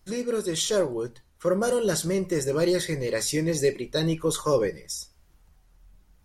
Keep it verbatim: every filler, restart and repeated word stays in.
Los libros de Sherwood formaron las mentes de varias generaciones de británicos jóvenes.